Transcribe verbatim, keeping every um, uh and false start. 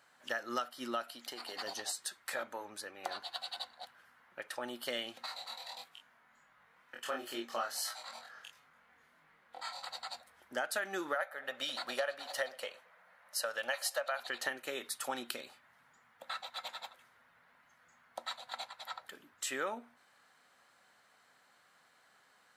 that lucky, lucky ticket that just kabooms at me. Like twenty K, twenty K plus. That's our new record to beat. We gotta beat ten K. So the next step after ten K, it's twenty K. thirty-two.